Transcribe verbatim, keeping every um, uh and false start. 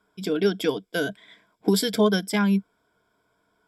一九六九的胡士托的这样一